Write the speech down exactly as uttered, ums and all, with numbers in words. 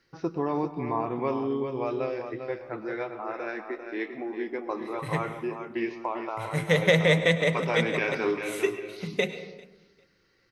से थोड़ा बहुत मार्वल वाला इफेक्ट हर जगह आ रहा है कि एक मूवी के पंद्रह पार्ट बीस पार्ट आ रहे हैं, पता नहीं क्या चल रहा है।